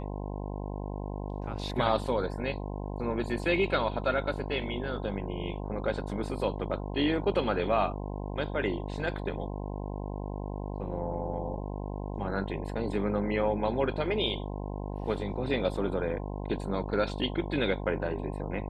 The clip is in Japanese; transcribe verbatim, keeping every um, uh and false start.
確かに。まあそうですね。その別に正義感を働かせてみんなのためにこの会社潰すぞとかっていうことまでは、まあ、やっぱりしなくても、その、まあなんていうんですかね、自分の身を守るために個人個人がそれぞれ決断を下していくっていうのがやっぱり大事ですよね。